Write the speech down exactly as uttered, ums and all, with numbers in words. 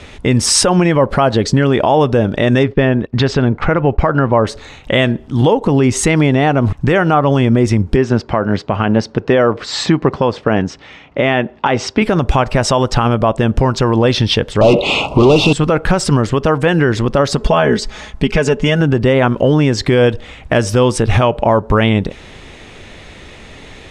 in so many of our projects, nearly all of them. And they've been just an incredible partner of ours. And locally, Sammy and Adam, they are not only amazing business partners behind us, but they are super close friends. And I speak on the podcast all the time about the importance of relationships, right? Relationships with our customers, with our vendors, with our suppliers, because at the end of the day, I'm only as good as those that help our brand.